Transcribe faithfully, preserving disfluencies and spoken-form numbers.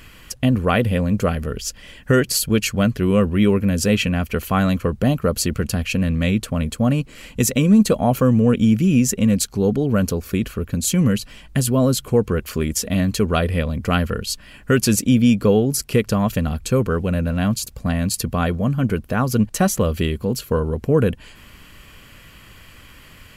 and ride-hailing drivers. Hertz, which went through a reorganization after filing for bankruptcy protection in May twenty twenty, is aiming to offer more E Vs in its global rental fleet for consumers as well as corporate fleets and to ride-hailing drivers. Hertz's E V goals kicked off in October when it announced plans to buy one hundred thousand Tesla vehicles for a reported